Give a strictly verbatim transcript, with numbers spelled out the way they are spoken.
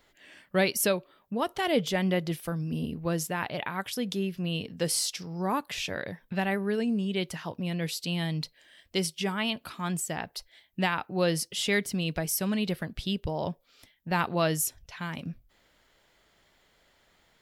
right? So what that agenda did for me was that it actually gave me the structure that I really needed to help me understand this giant concept that was shared to me by so many different people, that was time.